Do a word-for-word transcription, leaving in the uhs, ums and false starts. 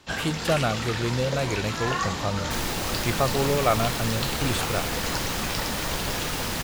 Fit जाना गोग्लैनो नागिरनायखौ हमखाङो, बिफाखौल' लाना थाङो पुलिसफ्रा।